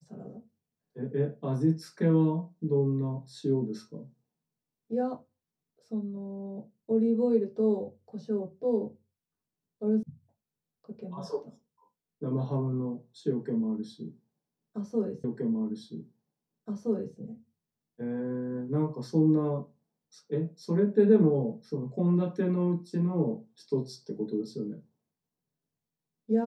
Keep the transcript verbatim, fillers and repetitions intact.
サラダ。え、え、味付けはどんな塩ですか？いや、その、オリーブオイルと胡椒とバルサミコかけまあ、した。そうか。生ハムの塩気もあるし、あ、そうです。塩気もあるし。あ、そうですね。えー、なんかそんな、え、それってでも、その献立のうちの一つってことですよね。いや、